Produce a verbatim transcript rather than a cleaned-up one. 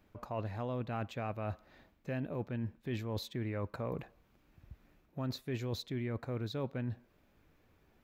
called hello dot java, then open Visual Studio Code. Once Visual Studio Code is open,